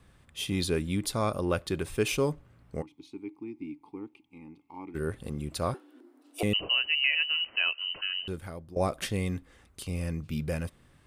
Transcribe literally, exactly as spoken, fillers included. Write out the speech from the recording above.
She's a Utah elected official, more specifically the clerk and auditor in Utah, and of how blockchain can be beneficial